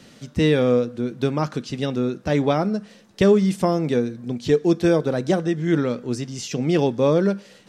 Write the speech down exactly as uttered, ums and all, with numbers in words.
euh, de, de Marc qui vient de Taïwan. Cao Yifang, donc, qui est auteur de La Guerre des Bulles aux éditions Mirobol.